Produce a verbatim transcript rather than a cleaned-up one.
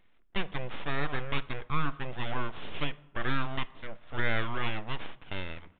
Thinking fun and making everything's a little shit, but I'll let you fly away this time.